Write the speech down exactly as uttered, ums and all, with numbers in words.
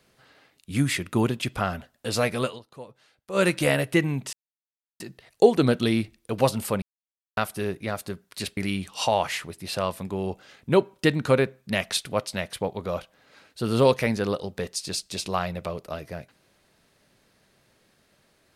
You should go to Japan. It's like a little... Co- but again, it didn't... It, ultimately, it wasn't funny. You have to, you have to just be really harsh with yourself and go, nope, didn't cut it. Next. What's next? What we got? So there's all kinds of little bits just, just lying about like that.